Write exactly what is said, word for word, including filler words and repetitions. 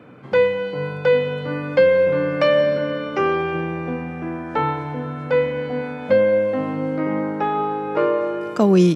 各位